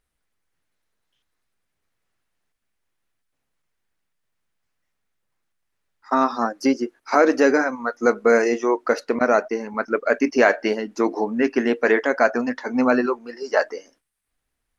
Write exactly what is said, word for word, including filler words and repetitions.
हाँ हाँ, जी जी, हर जगह मतलब अ, ये जो कस्टमर आते हैं, मतलब अतिथि आते हैं, जो घूमने के लिए पर्यटक आते हैं, उन्हें ठगने वाले लोग मिल ही जाते हैं।